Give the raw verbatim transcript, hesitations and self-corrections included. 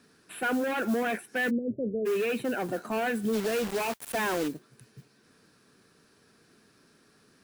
Somewhat more experimental variation of the Cars' new wave rock sound.